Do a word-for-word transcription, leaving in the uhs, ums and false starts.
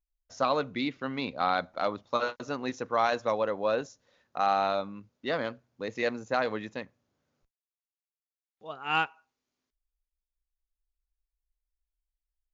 solid B from me. I I was pleasantly surprised by what it was. Um, yeah, man. Lacey Evans and Talia, what did you think? Well, I